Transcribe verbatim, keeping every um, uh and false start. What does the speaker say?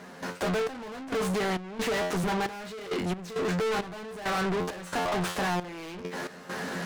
To byl ten moment rozdělení, že to znamená, že Jindřich už byl na Novém Zélandu, Terska v Austrálii